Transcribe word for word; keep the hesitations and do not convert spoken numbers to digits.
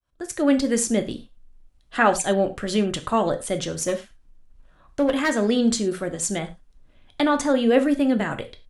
Let's go into the smithy. House I won't presume to call it, said Joseph, though it has a lean-to for the smith, and I'll tell you everything about it.